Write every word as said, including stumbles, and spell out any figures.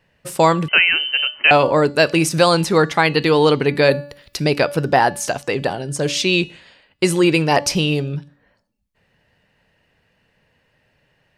formed, or at least villains who are trying to do a little bit of good to make up for the bad stuff they've done. And so she is leading that team.